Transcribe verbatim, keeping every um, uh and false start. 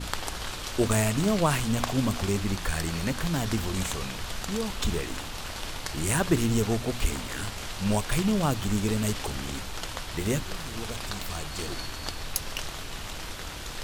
Ugayania wa hinya kuma kũrĩ thirikari nene kana devolution yokire rĩ? Yambĩrĩirie gũkũ Kenya mwaka-inĩ wa ngiri igĩrĩ na ikũmi rĩrĩa kũrehirwo gatiba njerũ.